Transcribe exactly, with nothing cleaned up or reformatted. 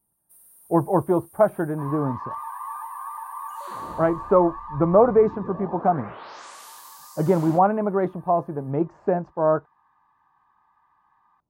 or, or feels pressured into doing so. Right? So the motivation for people coming. Again, we want an immigration policy that makes sense for our